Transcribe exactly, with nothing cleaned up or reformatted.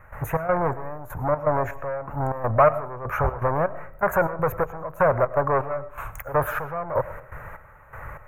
Specjalnie więc może mieć to bardzo duże przełożenie na ceny ubezpieczeń O C, dlatego że rozszerzamy